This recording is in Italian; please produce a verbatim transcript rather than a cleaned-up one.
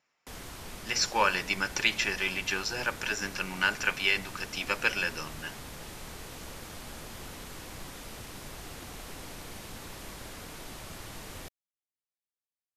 Le scuole di matrice religiosa rappresentano un'altra via educativa per le donne.